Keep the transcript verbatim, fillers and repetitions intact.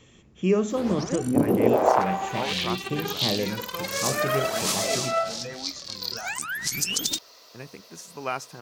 He also noted Guadeloup's rhetoric and retained talents to cultivate creativity. And I think this is the last time